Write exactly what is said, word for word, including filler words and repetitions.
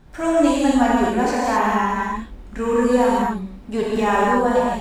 พรุ่งนี้เป็นวันหยุดราชการนะรู้เรื่องหยุดยาวด้วย